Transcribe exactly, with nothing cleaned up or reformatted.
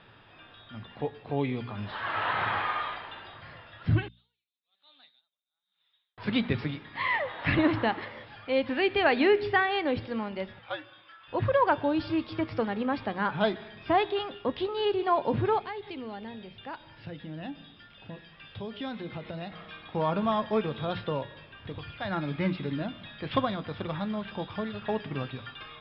なんかここういう感じ。次って次。わかりました。えー、続いては結城さんへの質問です。はい。お風呂が恋しい季節となりましたが、はい、最近お気に入りのお風呂アイテムは何ですか？最近はね、こ東急ワンで買ったね、こうアロマオイルを垂らすと、でこう機械のあの電池でね、でそばによってそれが反応してこう香りが香ってくるわけよ。